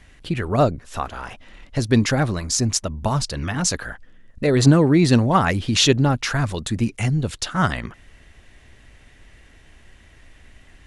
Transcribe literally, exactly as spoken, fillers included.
Peter Rugg, thought I, has been traveling since the Boston Massacre. There is no reason why he should not travel to the end of time.